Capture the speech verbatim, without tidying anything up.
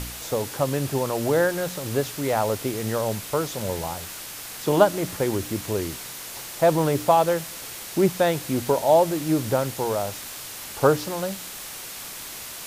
So come into an awareness of this reality in your own personal life. So let me pray with you, please. Heavenly Father, we thank you for all that you've done for us personally,